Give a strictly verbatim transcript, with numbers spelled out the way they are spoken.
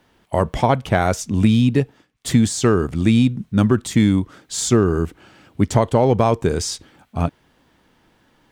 our podcast, Lead to Serve. Lead, number two, serve. We talked all about this. Uh,